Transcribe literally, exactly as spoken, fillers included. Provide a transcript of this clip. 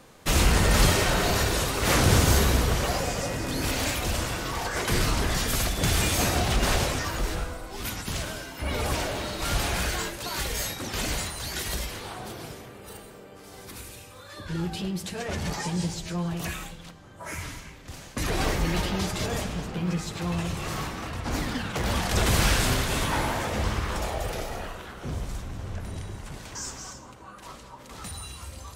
Blue team's turret has been destroyed. Blue team's turret has been destroyed.